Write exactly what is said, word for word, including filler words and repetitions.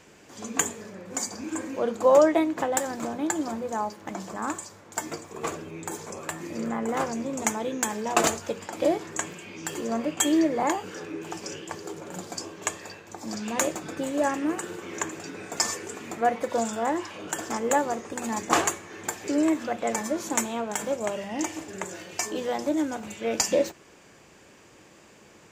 ஒரு golden colour வந்தோடனே நீங்கள் வந்து இதை ஆஃப் பண்ணிக்கலாம். நல்லா வந்து இந்த மாதிரி நல்லா வறுத்துட்டு இது வந்து தீயில இந்த மாதிரி தீயாமல் வறுத்துக்கோங்க. நல்லா வறுத்திங்கன்னா தான் பீனட் பட்டர் வந்து செமையாக வந்து வரும். இது வந்து நம்ம ப்ரெட்டு